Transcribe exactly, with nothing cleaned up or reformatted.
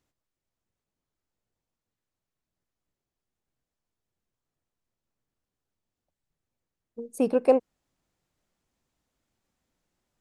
Sí, creo que